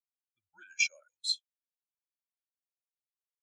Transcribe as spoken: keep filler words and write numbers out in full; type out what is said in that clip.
The British Isles.